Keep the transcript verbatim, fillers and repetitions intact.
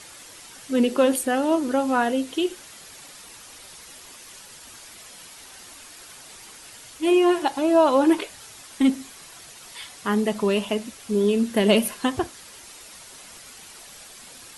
ونيكول سوا، برافو عليكي. ايوه ايوه، وانا كمان. عندك واحد اتنين تلاتة.